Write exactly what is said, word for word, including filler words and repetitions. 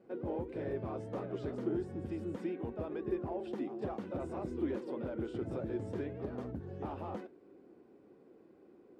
Okay, was dann? Du schenkst höchstens diesen Sieg und damit den Aufstieg. Tja, das hast du jetzt von deinem Beschützerinstinkt. Aha.